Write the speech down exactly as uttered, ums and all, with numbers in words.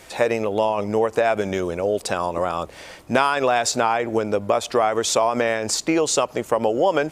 heading along North Avenue in Old Town around nine last night when the bus driver saw a man steal something from a woman